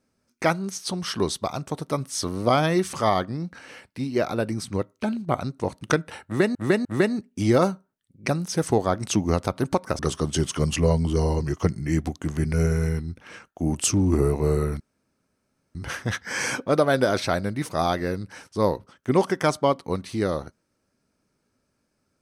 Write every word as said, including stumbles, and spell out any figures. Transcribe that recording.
ganz zum Schluss beantwortet dann zwei Fragen, die ihr allerdings nur dann beantworten könnt, wenn, wenn, wenn ihr ganz hervorragend zugehört habt im Podcast. Das Ganze jetzt ganz langsam, ihr könnt ein E-Book gewinnen, gut zuhören. Und am Ende erscheinen die Fragen. So, genug gekaspert und hier